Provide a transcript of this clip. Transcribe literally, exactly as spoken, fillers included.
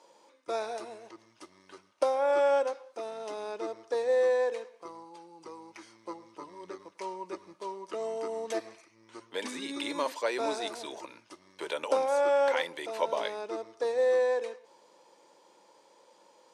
Wenn Sie GEMA-freie Musik suchen, führt an uns kein Weg vorbei.